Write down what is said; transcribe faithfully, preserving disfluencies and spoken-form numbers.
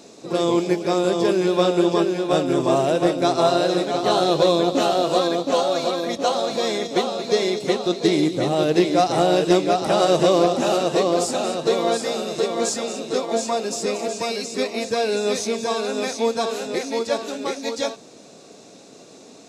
कौन का जलवा नुमा अनवार का आलम क्या हो, हर कोई फिदा है बिन देखे तो दीदार का आलम क्या हो। एक संत अली एक संत उमर से इधर उस्मान उधर